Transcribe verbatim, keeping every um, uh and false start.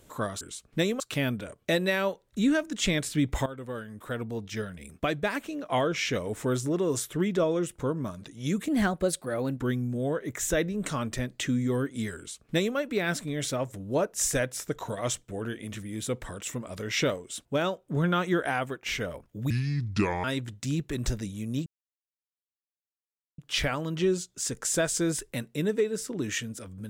crossers. Now you must Canada. And now you have the chance to be part of our incredible journey. By backing our show for as little as three dollars per month, you can help us grow and bring more exciting content to your ears. Now you might be asking yourself, what sets the Cross-Border Interviews apart from other shows? Well, we're not your average show. We dive deep into the unique challenges, successes, and innovative solutions of